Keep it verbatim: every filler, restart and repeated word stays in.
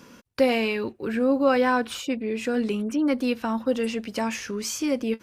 对，如果要去比如说邻近的地方，或者是比较熟悉的地